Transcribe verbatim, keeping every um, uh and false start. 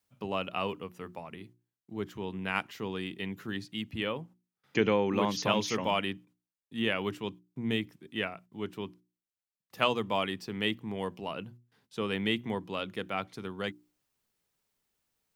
blood out of their body, which will naturally increase E P O. Good old Lance which tells Armstrong. Their body, yeah, which will make, yeah, which will tell their body to make more blood. So they make more blood, get back to the regular.